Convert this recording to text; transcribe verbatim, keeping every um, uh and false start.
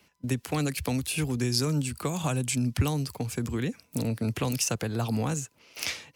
des points d'acupuncture ou des zones du corps à l'aide d'une plante qu'on fait brûler, donc une plante qui s'appelle l'armoise.